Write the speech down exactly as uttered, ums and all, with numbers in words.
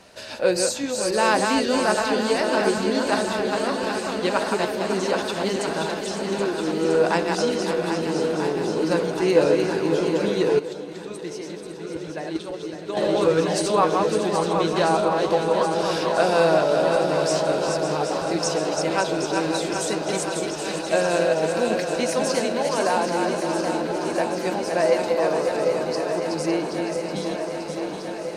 Euh, sur la légende arthurienne, avec les mythes arthuriens, il y a marqué la fantaisie arthurienne, c'est un petit peu euh, abusif. Nos invités euh, aujourd'hui euh, plutôt spécialisés de la légende dans euh, l'histoire un peu dans l'immédiat contemporain. Euh, aussi, on va apporter aussi un éclairage sur cette question. Euh, donc, essentiellement, la, la, la, la conférence va être euh, proposée